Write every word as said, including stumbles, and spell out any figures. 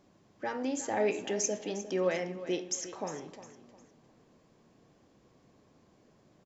Ramli Sarip Josephine Teo and Babes Conde